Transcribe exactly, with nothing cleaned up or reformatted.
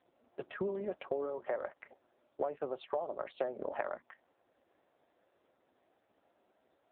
The Tulia Toro Herrick, Life of Astronomer Samuel Herrick.